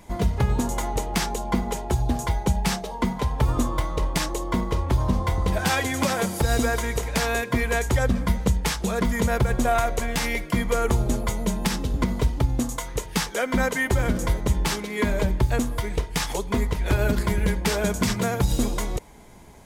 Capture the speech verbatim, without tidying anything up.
ايوه بسببك قادر اكمل وقت ما بتعب ليكي بروح لما بيبان الدنيا تقفل حضنك اخر باب مفتوح